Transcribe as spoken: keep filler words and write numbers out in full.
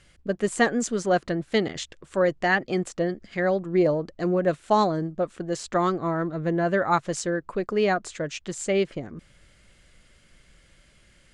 But the sentence was left unfinished, for at that instant Harold reeled and would have fallen but for the strong arm of another officer quickly outstretched to save him.